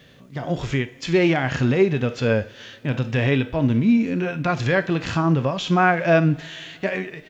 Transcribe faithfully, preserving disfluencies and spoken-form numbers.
ja, ongeveer twee jaar geleden dat, uh, ja, dat de hele pandemie uh, daadwerkelijk gaande was. Maar um, ja,